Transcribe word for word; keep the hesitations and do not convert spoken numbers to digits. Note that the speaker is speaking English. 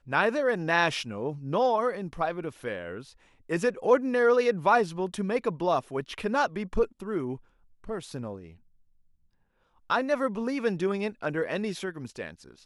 Neither in national nor in private affairs is it ordinarily advisable to make a bluff which cannot be put through personally. I never believe in doing it under any circumstances.